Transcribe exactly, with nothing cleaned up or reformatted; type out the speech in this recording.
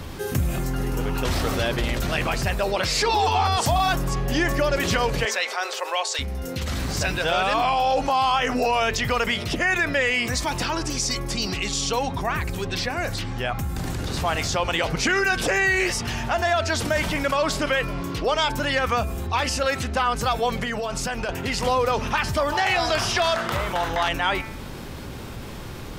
Bit of a kill from there being played by Sender. What a shot! What? You've got to be joking. Safe hands from Rossi. Sender heard him. Oh my word, you've got to be kidding me. This Vitality team is so cracked with the Sheriffs. Yeah, just finding so many opportunities, and they are just making the most of it. One after the other, isolated down to that one v one. Sender, he's Lodo, has to nail the shot. Game online now.